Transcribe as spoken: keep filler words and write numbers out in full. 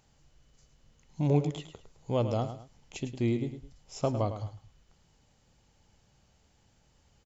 мультик вода четыре собака